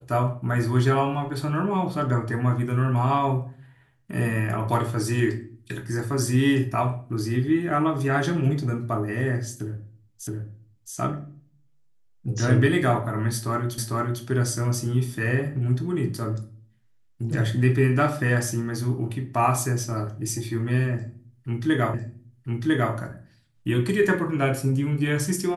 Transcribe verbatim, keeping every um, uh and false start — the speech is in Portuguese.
tal, mas hoje ela é uma pessoa normal, sabe? Ela tem uma vida normal, é, ela pode fazer o que ela quiser fazer, e tal. Inclusive, ela viaja muito dando palestra, sabe? Então é bem Sim. legal, cara, uma história, de história de inspiração assim e fé muito bonito, sabe? Então, acho que depende da fé assim, mas o, o que passa essa esse filme é muito legal, muito legal, cara. E eu queria ter a oportunidade assim de um dia assistir